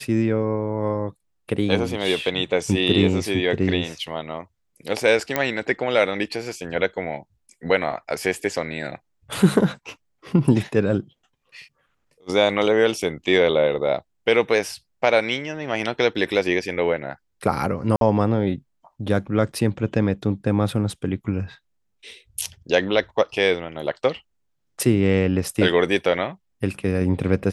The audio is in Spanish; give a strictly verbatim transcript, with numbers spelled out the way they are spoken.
Sí dio Eso sí me dio cringe, penita, muy sí, eso sí cringe, muy dio cringe. cringe, mano. O sea, es que imagínate cómo le habrán dicho a esa señora como, bueno, hace este sonido. Literal. O sea, no le veo el sentido, la verdad. Pero pues, para niños me imagino que la película sigue siendo buena. Claro, no, mano, y Jack Black siempre te mete un temazo en las películas. Jack Black, ¿cuál- ¿qué es, mano? ¿El actor? Sí, el El Steve, gordito, ¿no? el que interpreta